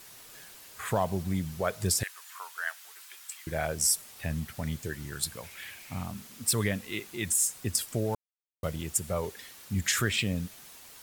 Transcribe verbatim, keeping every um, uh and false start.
probably what this type of program would have been viewed as ten, twenty, thirty years ago. Um, so again, it, it's it's for everybody. It's about nutrition,